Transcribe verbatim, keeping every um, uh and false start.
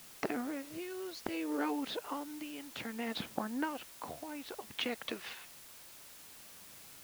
The reviews they wrote on the internet were not quite objective.